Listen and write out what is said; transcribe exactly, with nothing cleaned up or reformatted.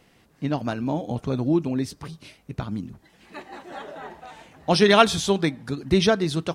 Et normalement, Antoine Roux, dont l'esprit est parmi nous. En général, ce sont des, déjà des auteurs